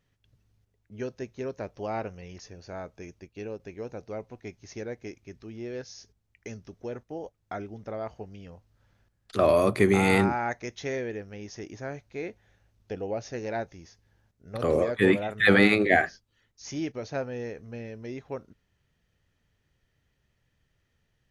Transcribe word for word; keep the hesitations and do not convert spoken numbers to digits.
Yo te quiero tatuar, me dice, o sea, te, te quiero, te quiero tatuar porque quisiera que, que tú lleves en tu cuerpo algún trabajo mío. Oh, qué bien. Ah, qué chévere, me dice. ¿Y sabes qué? Te lo voy a hacer gratis. No te voy Oh, a que cobrar dijiste, nada, me venga. dice. Sí, pero o sea, me, me, me dijo,